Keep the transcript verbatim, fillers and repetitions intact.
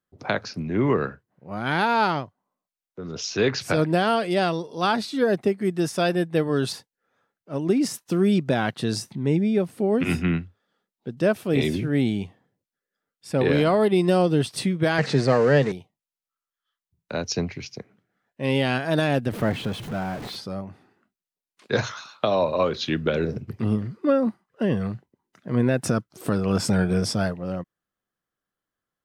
Pack's newer. Wow. Than the six pack. So now, yeah, last year I think we decided there was at least three batches, maybe a fourth, mm-hmm. but definitely maybe. three. So yeah. we already know there's two batches already. That's interesting. And yeah, and I had the freshest batch, so. Yeah. Oh, oh, so you're better than me. Mm-hmm. Well, I know. I mean, that's up for the listener to decide whether.